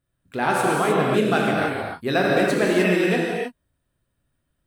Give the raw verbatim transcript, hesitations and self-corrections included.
Class ரூமா இந்த மீன் மார்க்கெட்டா? எல்லாரும் பெஞ்ச் மேல ஏறி நில்லுங்க.